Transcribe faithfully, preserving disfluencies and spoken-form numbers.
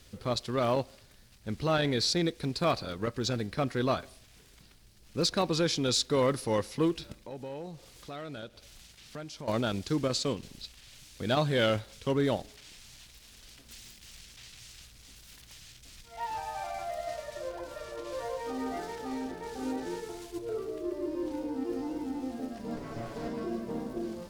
Pastoral, implying a scenic cantata representing country life. This composition is scored for flute, oboe, clarinet, French horn, and two bassoons. We now hear Tourbillon.